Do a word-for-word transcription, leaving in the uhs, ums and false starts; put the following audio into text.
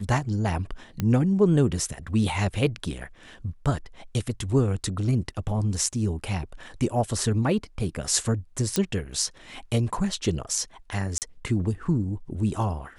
that lamp, none will notice that we have headgear, but if it were to glint upon the steel cap, the officer might take us for deserters and question us as to who we are.